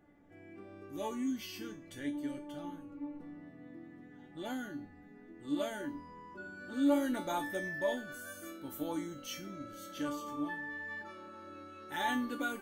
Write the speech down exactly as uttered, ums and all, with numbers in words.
though you should take your time. Learn, learn, learn about them both before you choose just one, and about